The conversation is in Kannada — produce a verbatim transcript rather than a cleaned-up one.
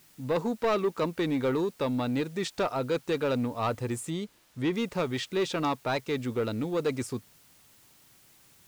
ಬಹುಪಾಲು ಕಂಪನಿಗಳು ತಮ್ಮ ನಿರ್ದಿಷ್ಟ ಅಗತ್ಯಗಳನ್ನು ಆಧರಿಸಿ ವಿವಿಧ ವಿಶ್ಲೇಷಣಾ ಪ್ಯಾಕೇಜುಗಳನ್ನು ಒದಗಿಸುತ್ತವೆ.